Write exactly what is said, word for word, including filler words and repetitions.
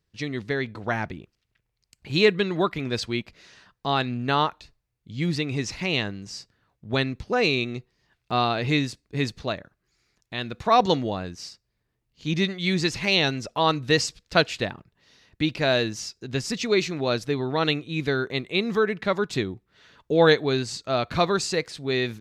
Junior very grabby. He had been working this week on not using his hands when playing uh, his his player. And the problem was he didn't use his hands on this touchdown because the situation was they were running either an inverted cover two or it was uh, cover six with